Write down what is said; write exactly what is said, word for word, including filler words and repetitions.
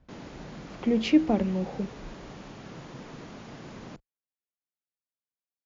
включи порнуху